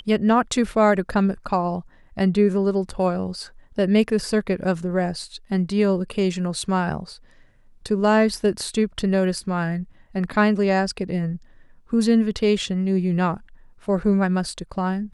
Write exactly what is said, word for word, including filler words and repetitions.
yet not too far to come at call, and do the little toils that make the circuit of the rest, and deal occasional smiles to lives that stoop to notice mine, and kindly ask it in, whose invitation knew you not, for whom I must decline?